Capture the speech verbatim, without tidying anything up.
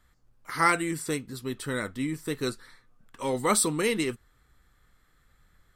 how do you think this may turn out? Do you think, because on WrestleMania,